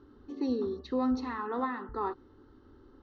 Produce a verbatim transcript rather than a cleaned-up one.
สี่ช่วงเช้าระหว่างก่อน